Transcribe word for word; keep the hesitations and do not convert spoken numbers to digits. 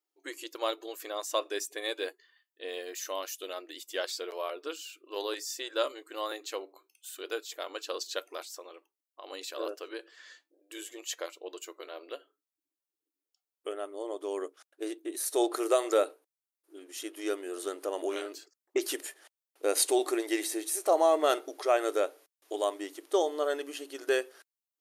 Büyük ihtimal bunun finansal desteğine de e, şu an şu dönemde ihtiyaçları vardır. Dolayısıyla mümkün olan en çabuk sürede çıkarmaya çalışacaklar sanırım. Ama inşallah evet. tabii düzgün çıkar. O da çok önemli. Önemli olan o, doğru. E, Stalker'dan da bir şey duyamıyoruz. Yani tamam, oyunun evet. ekip e, Stalker'ın geliştiricisi tamamen Ukrayna'da olan bir ekipte. Onlar hani bir şekilde